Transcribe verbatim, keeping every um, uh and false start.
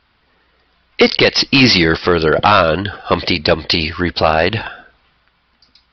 "It gets easier further on," Humpty Dumpty replied.